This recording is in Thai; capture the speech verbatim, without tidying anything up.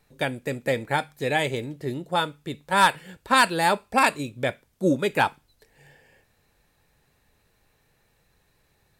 กันเต็มๆครับจะได้เห็นถึงความผิดพลาดพลาดแล้วพลาดอีกแบบกูไม่กลับ